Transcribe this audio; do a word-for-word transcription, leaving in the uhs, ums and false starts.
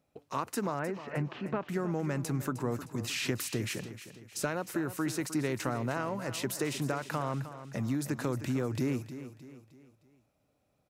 Optimize and keep up your momentum for growth with ShipStation. Sign up for your free sixty day trial now at ShipStation dot com and use the code P O D.